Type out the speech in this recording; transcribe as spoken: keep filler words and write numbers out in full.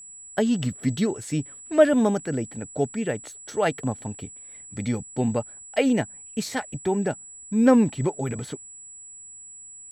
ꯑꯩꯒꯤ ꯚꯤꯗꯤꯑꯣ ꯑꯁꯤ ꯃꯔꯝ ꯑꯃꯠꯇ ꯂꯩꯇꯅ ꯀꯣꯄꯤꯔꯥꯏꯠ ꯁ꯭ꯇ꯭ꯔꯥꯏꯛ ꯑꯃ ꯐꯪꯈꯤ꯫ ꯚꯤꯗꯤꯑꯣ ꯄꯨꯝꯕ ꯑꯩꯅ ꯏꯁꯥ-ꯏꯇꯣꯝꯗ ꯅꯝꯈꯤꯕ ꯑꯣꯏꯔꯕꯁꯨ꯫